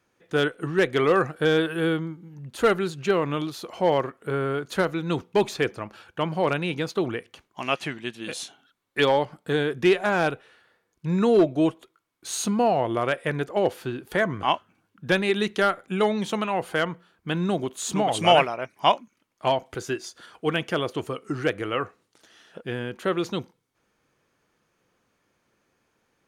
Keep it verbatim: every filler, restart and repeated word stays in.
Regular. Uh, Travels Journals har uh, Travel Notebooks heter de. De har en egen storlek. Ja, naturligtvis. Uh, ja, uh, det är något smalare än ett A fem. Ja. Den är lika lång som en A fem, men något smalare. Något smalare, ja. Ja, precis. Och den kallas då för Regular. Uh, Travels Notebooks.